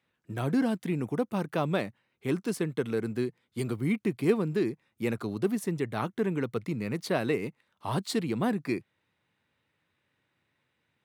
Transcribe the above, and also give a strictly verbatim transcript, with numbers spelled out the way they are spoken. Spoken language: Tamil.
நடுராத்திரினு கூட பார்க்காம ஹெல்த் சென்டர்ல இருந்து எங்க வீட்டுக்கே வந்து எனக்கு உதவி செஞ்ச டாக்டருங்கள பத்தி நெனச்சாலே ஆச்சரியமா இருக்கு.